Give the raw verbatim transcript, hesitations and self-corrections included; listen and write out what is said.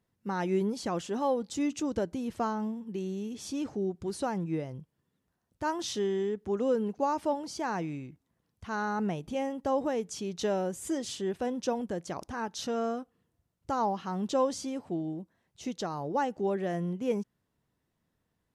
马云小时候居住的地方离西湖不算远，当时不论刮风下雨，他每天都会骑着四十分钟的脚踏车到杭州西湖去找外国人练。